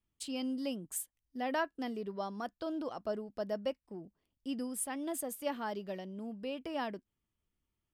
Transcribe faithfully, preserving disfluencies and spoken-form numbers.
ಏನ್ಶಿಯನ್ links, ಲಡಾಖ್‌ನಲ್ಲಿರುವ ಮತ್ತೊಂದು ಅಪರೂಪದ ಬೆಕ್ಕು, ಇದು ಸಣ್ಣ ಸಸ್ಯಾಹಾರಿಗಳನ್ನು ಬೇಟೆಯಾಡುತ್ತದೆ.